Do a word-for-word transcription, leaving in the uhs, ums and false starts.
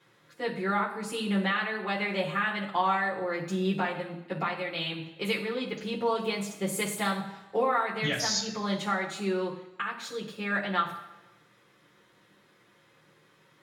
the bureaucracy, no matter whether they have an R or a D by them by their name? Is it really the people against the system, or are there yes. some people in charge who actually care enough